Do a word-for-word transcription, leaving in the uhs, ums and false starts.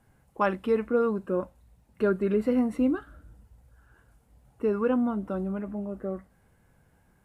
cualquier producto que utilices encima te dura un montón. Yo me lo pongo todo